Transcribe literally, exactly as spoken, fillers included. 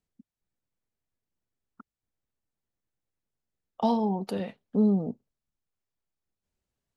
哦，对，嗯。